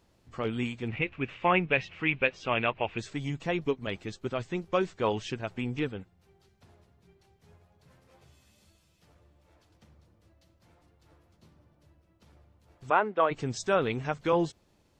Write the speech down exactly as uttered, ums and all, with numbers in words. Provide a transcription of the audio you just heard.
Pro League and hit with fine best free bet sign-up offers for U K bookmakers, but I think both goals should have been given. Van Dijk and Sterling have goals.